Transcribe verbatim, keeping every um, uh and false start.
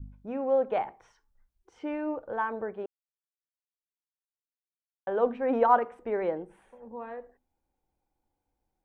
you will get two Lamborghini, a luxury yacht experience. What?